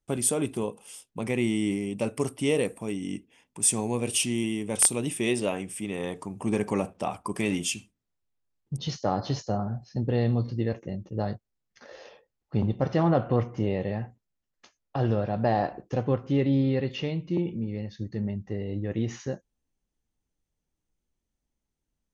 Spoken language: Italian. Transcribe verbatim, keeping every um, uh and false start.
Ma di solito magari dal portiere poi possiamo muoverci verso la difesa e infine concludere con l'attacco. Che ne dici? Ci sta, ci sta, sempre molto divertente, dai. Quindi partiamo dal portiere. Allora, beh, tra portieri recenti mi viene subito in mente Lloris,